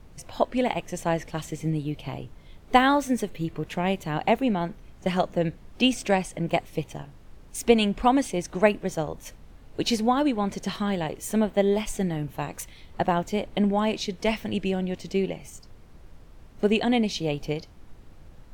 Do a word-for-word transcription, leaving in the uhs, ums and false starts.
Popular exercise classes in the U K. Thousands of people try it out every month to help them de-stress and get fitter. Spinning promises great results, which is why we wanted to highlight some of the lesser known facts about it and why it should definitely be on your to-do list. For the uninitiated,